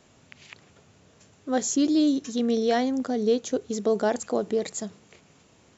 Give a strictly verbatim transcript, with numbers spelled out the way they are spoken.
василий емельяненко лечо из болгарского перца